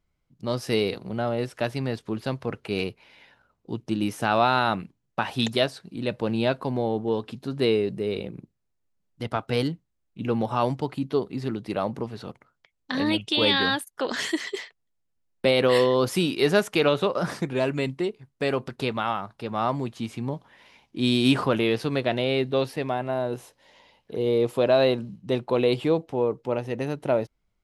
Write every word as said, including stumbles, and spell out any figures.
No sé, una vez casi me expulsan porque utilizaba pajillas y le ponía como boquitos de, de, de papel y lo mojaba un poquito y se lo tiraba a un profesor en Ay, el qué cuello. asco. Pero sí, es asqueroso realmente, pero pe- quemaba, quemaba muchísimo. Y híjole, eso me gané dos semanas eh, fuera del, del colegio por, por hacer esa travesura.